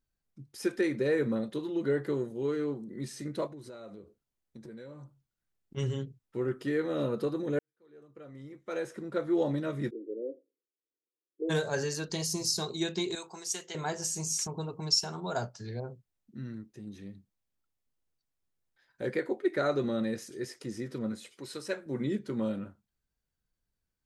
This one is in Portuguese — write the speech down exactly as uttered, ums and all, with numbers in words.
Pra você ter ideia, mano, todo lugar que eu vou eu me sinto abusado, entendeu? Uhum. Porque, mano, toda mulher fica olhando pra mim e parece que nunca viu homem na vida, entendeu? Eu- Às vezes eu tenho essa sensação, e eu, tenho, eu comecei a ter mais essa sensação quando eu comecei a namorar, tá ligado? Hum, entendi. É que é complicado, mano, esse, esse quesito, mano. Tipo, se você é bonito, mano.